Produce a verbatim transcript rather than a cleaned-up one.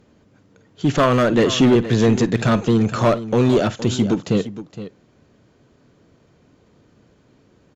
He found out that she represented the company in court only after he booked it.